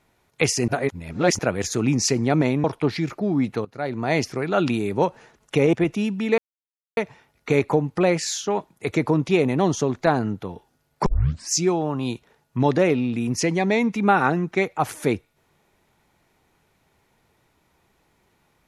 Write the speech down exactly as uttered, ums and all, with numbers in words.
e senza attraverso l'insegnamento, cortocircuito tra il maestro e l'allievo, che è ripetibile, che è complesso e che contiene non soltanto concezioni, modelli, insegnamenti, ma anche affetti.